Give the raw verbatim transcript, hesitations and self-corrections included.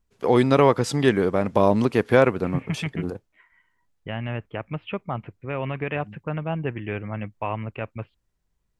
oyunlara bakasım geliyor. Ben bağımlılık yapıyor harbiden o, o şekilde. Yani evet, yapması çok mantıklı ve ona göre yaptıklarını ben de biliyorum. Hani bağımlılık yapması.